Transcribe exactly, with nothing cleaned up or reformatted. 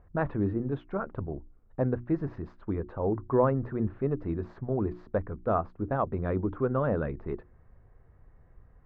Matter is indestructible, and the physicists, we are told, grind to infinity the smallest speck of dust without being able to annihilate it.